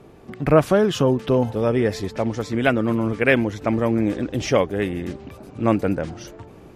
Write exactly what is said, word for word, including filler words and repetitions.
Rafael Souto. Todavía si estamos asimilando, non nos creemos, estamos aún en, en shock e non entendemos.